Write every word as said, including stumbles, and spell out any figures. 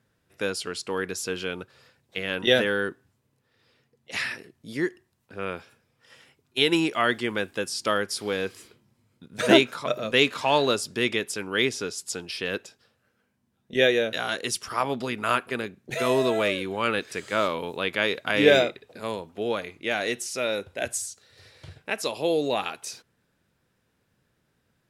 this or a story decision, and yeah. they're you're uh, any argument that starts with they call, they call us bigots and racists and shit. Yeah, yeah, uh, is probably not gonna go the way you want it to go. Like I, I, yeah. oh boy, yeah, it's uh, that's that's a whole lot.